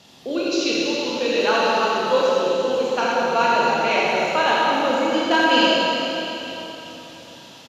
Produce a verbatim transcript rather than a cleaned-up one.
O Instituto Federal de Mato Grosso do Sul está com vagas abertas para turmas em andamento.